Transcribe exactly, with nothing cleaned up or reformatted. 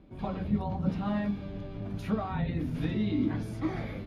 Fun of you all the time. Try these.